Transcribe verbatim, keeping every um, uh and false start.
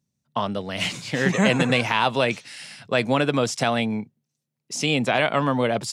on the lanyard. And then they have like, like one of the most telling scenes, I don't remember what episode